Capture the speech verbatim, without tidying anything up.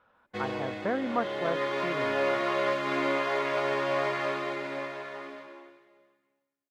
I have very much less feeling.